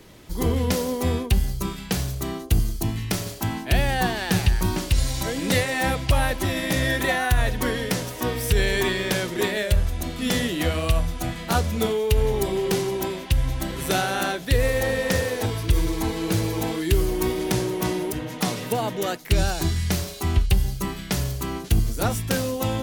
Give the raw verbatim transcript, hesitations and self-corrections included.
Не потерять бы в серебре ее одну заветную. А в облаках застыла